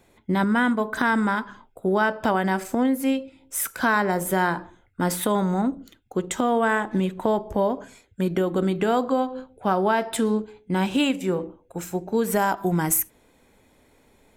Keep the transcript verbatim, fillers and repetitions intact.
na mambo kama kuwapa wanafunzi skala za masomo, kutoa mikopo midogo midogo kwa watu na hivyo kufukuza umaskini.